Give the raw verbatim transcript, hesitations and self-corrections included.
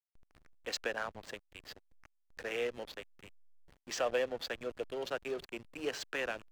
Esperamos en ti, Señor. Creemos en ti. Y sabemos, Señor, que todos aquellos que en ti esperan